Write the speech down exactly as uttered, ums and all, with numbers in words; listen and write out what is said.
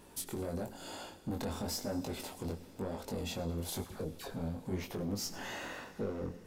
studiyada mutaxassislarni taklif qilib bu haqda inshaalloh bir suhbat uyushtiramiz.